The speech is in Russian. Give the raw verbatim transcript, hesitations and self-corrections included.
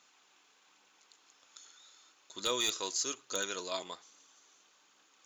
куда уехал цирк кавер лама